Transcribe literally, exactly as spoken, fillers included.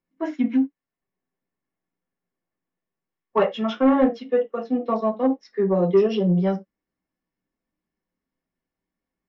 Possible. Ouais, je mange quand même un petit peu de poisson de temps en temps parce que, bah, déjà j'aime bien